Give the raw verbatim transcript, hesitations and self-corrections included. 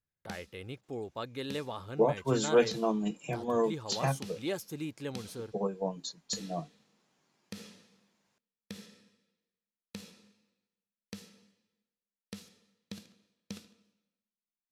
Titanic पळोवपाक गेल्लें वाहन What was मेळचें ना रे. written on the emerald तातूंतली हवा tablet? सुकली आसतली इतले म्हणसर. The boy wanted to know.